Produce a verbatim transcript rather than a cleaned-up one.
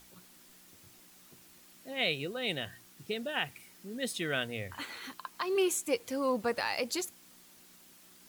Hey, Elena, you came back. We missed you around here. I missed it too, but I just